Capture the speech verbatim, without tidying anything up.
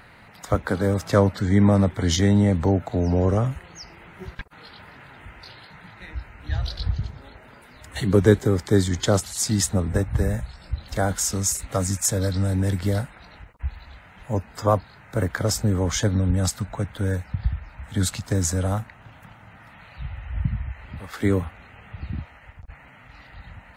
Това къде в тялото ви има напрежение, болка, умора. И бъдете в тези участъци и снабдете тях с тази целебна енергия от това прекрасно и вълшебно място, което е Рилските езера в Рила.